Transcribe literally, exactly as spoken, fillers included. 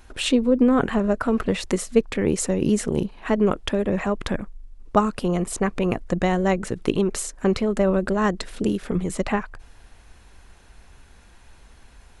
She would not have accomplished this victory so easily had not Toto helped her, barking and snapping at the bare legs of the imps until they were glad to flee from his attack.